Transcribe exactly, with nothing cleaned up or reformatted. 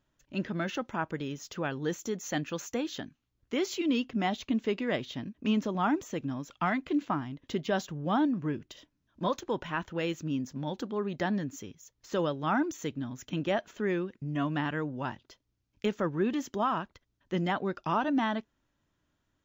in commercial properties to our listed central station. This unique mesh configuration means alarm signals aren't confined to just one route. Multiple pathways means multiple redundancies, so alarm signals can get through no matter what. If a route is blocked, the network automatically